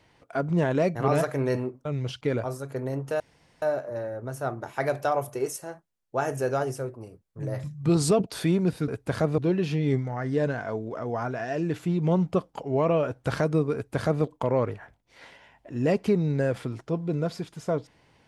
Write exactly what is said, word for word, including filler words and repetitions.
ابني علاج يعني بناء قصدك ان على المشكله. قصدك ان انت آه، مثلا بحاجه بتعرف تقيسها، واحد زائد واحد يساوي اتنين من الاخر. بالظبط، في مثل اتخاذ ميثودولوجي معينه، او او على الاقل في منطق ورا اتخاذ اتخاذ القرار يعني. لكن في الطب النفسي في تسعة وتسعين